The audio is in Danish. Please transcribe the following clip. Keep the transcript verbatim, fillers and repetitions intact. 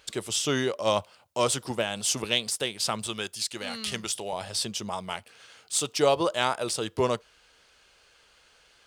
skal forsøge at også kunne være en suveræn stat, samtidig med, at de skal være mm. kæmpestore og have sindssygt meget magt. Så jobbet er altså i bund og